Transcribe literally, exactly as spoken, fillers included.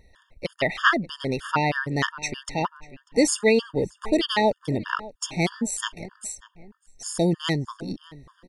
If there had been any fire in that treetop, this rain would put it out in about ten seconds. So Nan believed.